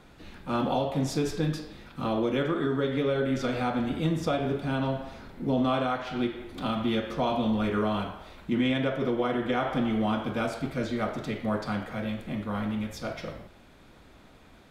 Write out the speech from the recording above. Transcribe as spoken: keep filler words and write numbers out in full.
um, all consistent. Uh, whatever irregularities I have in the inside of the panel will not actually uh, be a problem later on. You may end up with a wider gap than you want, but that's because you have to take more time cutting and grinding, et cetera.